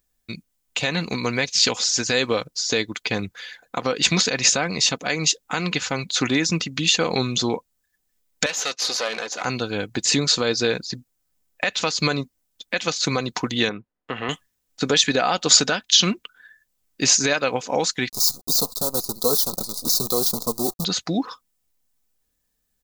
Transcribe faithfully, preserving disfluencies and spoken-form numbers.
kennen und man merkt sich auch selber sehr gut kennen. Aber ich muss ehrlich sagen, ich habe eigentlich angefangen zu lesen, die Bücher, um so besser zu sein als andere, beziehungsweise sie etwas mani etwas zu manipulieren. Mhm. Zum Beispiel der Art of Seduction ist sehr darauf ausgelegt. Das ist auch teilweise in Deutschland, also es ist in Deutschland verboten, das Buch.